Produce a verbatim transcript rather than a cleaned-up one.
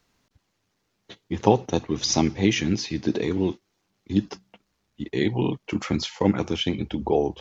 He thought that with some patience he'd able he'd be able to transform everything into gold.